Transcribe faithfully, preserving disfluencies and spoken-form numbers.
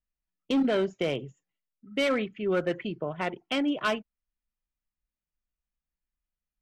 In those days, very few of the people had any idea